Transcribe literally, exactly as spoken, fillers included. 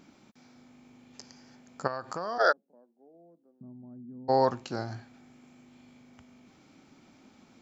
Какая погода на Майорке?